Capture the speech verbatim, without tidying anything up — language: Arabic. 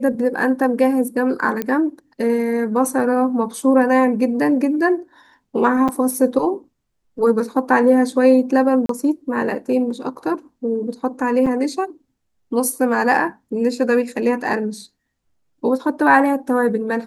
ده بتبقى انت مجهز جنب على جنب آه، بصلة مبشورة ناعم جدا جدا، ومعاها فص توم، وبتحط عليها شوية لبن بسيط، معلقتين مش اكتر، وبتحط عليها نشا نص معلقة. النشا ده بيخليها تقرمش. وبتحط بقى عليها التوابل، ملح